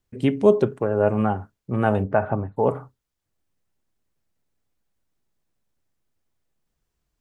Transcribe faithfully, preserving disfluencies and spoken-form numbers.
equipo te puede dar una, una ventaja mejor.